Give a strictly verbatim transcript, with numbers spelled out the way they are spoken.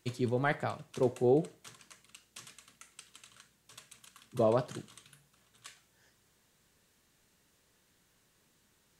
Aqui eu vou marcar, ó, trocou igual a true.